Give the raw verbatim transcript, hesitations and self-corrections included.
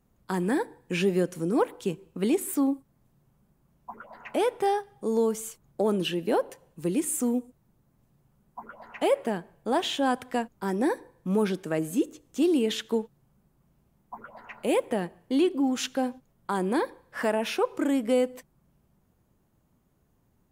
Она живет в норке в лесу. Это лось. Он живет в лесу. Это лошадка. Она может возить тележку. Это лягушка. Она хорошо прыгает.